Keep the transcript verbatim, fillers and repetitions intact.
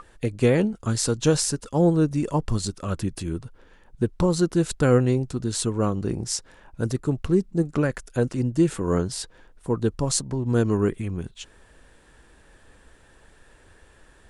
Again, I suggested only the opposite attitude, the positive turning to the surroundings and the complete neglect and indifference for the possible memory image.